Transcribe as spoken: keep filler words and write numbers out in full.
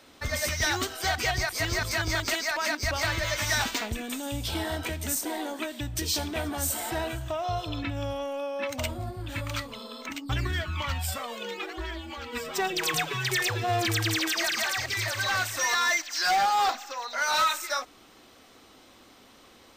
Youths against youths, them a get one fight. And you know you can't take the smell away the dish and them a sell. Oh no. And the brave man sound. And the brave man sound. Tell you what to get down. Yeah, yeah, yeah, yeah.